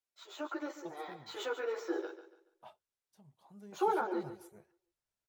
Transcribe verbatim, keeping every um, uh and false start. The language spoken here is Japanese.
主食ですね。主食です。あ、じゃもう完全に主そうなんです。食なんですね。